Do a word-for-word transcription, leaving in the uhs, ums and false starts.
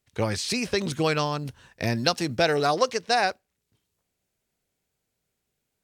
Can always see things going on and nothing better. Now look at that.